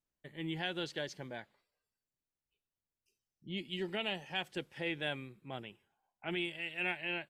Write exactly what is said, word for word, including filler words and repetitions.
and you have those guys come back, you, you're going to have to pay them money. I mean, and I, and I,